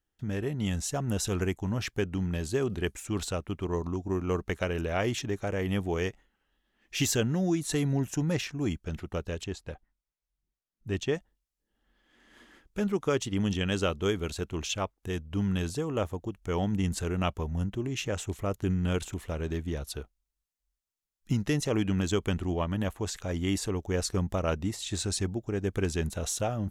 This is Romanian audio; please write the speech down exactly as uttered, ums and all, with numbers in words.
Smerenie înseamnă să-L recunoști pe Dumnezeu drept sursa tuturor lucrurilor pe care le ai și de care ai nevoie și să nu uiți să-i mulțumești Lui pentru toate acestea. De ce? Pentru că, citim în Geneza doi, versetul șapte, Dumnezeu l-a făcut pe om din țărâna pământului și a suflat în nări suflare de viață. Intenția lui Dumnezeu pentru oameni a fost ca ei să locuiască în paradis și să se bucure de prezența sa în